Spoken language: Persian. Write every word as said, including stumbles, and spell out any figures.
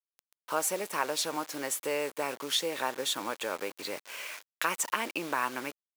حاصل تلاش ما تونسته در گوشه قلب شما جا بگیره. قطعاً این برنامه